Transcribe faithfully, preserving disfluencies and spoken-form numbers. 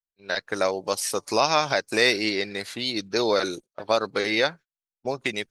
انك لو بصيت لها هتلاقي ان في دول غربية ممكن